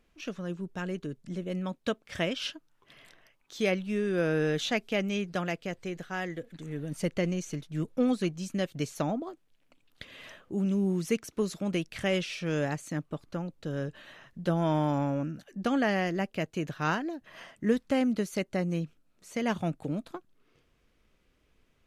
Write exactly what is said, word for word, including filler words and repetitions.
Je voudrais vous parler de l'événement Top Crèche, qui a lieu euh, chaque année dans la cathédrale. De, cette année, c'est du onze et dix-neuf décembre, où nous exposerons des crèches assez importantes dans, dans la, la cathédrale. Le thème de cette année, c'est la rencontre.